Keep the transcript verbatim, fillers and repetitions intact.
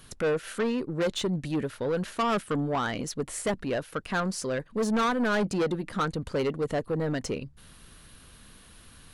Free, rich, and beautiful, and far from wise, with Sepia for counselor, was not an idea to be contemplated with equanimity.